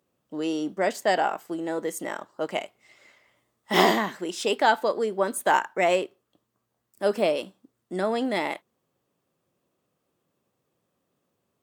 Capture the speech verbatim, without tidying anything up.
We brush that off. We know this now. Okay. We shake off what we once thought, right? Okay. Knowing that